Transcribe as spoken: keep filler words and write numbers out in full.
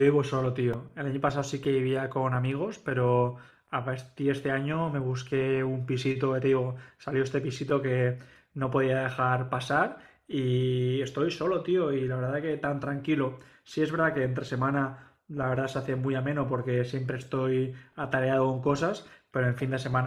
Yo vivo solo, tío. El año pasado sí que vivía con amigos, pero a partir de este año me busqué un pisito, que te digo, salió este pisito que no podía dejar pasar y estoy solo, tío, y la verdad que tan tranquilo. Sí es verdad que entre semana la verdad se hace muy ameno porque siempre estoy atareado con cosas, pero en fin de semana